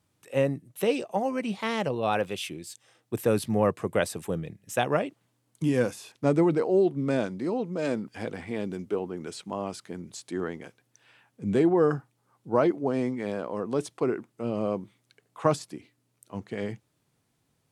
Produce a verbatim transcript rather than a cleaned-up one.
And they already had a lot of issues with those more progressive women. Is that right? Yes. Now, there were the old men. The old men had a hand in building this mosque and steering it. And they were right-wing, or let's put it, uh, crusty, okay?